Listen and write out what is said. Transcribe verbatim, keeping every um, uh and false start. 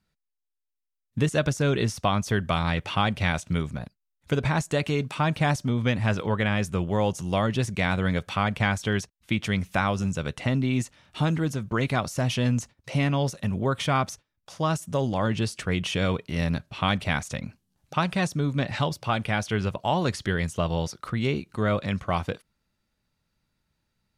This episode is sponsored by Podcast Movement. For the past decade, Podcast Movement has organized the world's largest gathering of podcasters, featuring thousands of attendees, hundreds of breakout sessions, panels, and workshops, plus the largest trade show in podcasting. Podcast Movement helps podcasters of all experience levels create, grow, and profit.